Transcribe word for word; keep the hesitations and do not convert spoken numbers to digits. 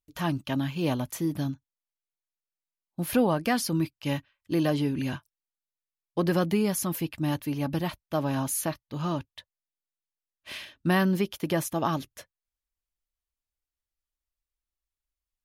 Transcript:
i tankarna hela tiden. Hon frågar så mycket, lilla Julia. Och det var det som fick mig att vilja berätta vad jag har sett och hört. Men viktigast av allt.